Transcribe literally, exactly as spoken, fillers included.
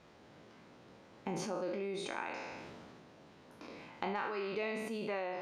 until the glue's dry. And that way you don't see the